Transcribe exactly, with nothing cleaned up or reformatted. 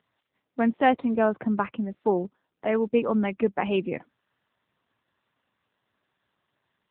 When certain girls come back in the fall, they will be on their good behaviour.